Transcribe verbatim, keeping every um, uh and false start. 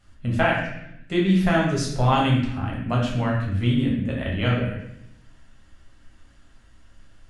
In fact, Gibby found the spawning time much more convenient than any other.